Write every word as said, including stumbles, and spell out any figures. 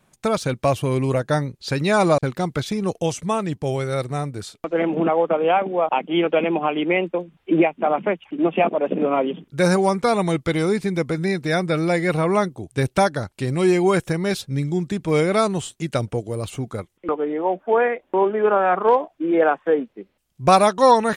tras el paso del huracán, señala el campesino Osmani Poveda Hernández. No tenemos una gota de agua, aquí no tenemos alimentos y hasta la fecha no se ha aparecido nadie. Desde Guantánamo, el periodista independiente Anderlay Guerra Blanco destaca que no llegó este mes ningún tipo de granos y tampoco el azúcar. Lo que llegó fue dos libras de arroz y el aceite. Barahona,